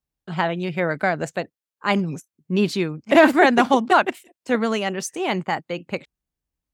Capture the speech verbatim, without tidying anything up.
having you here regardless, but I need you for the whole book to really understand that big picture.